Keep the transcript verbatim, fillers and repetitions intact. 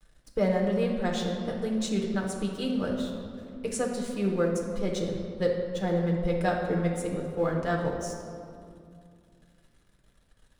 It's been under the impression that Ling Chu did not speak English, except a few words in Pidgin that Chinamen pick up through mixing with foreign devils.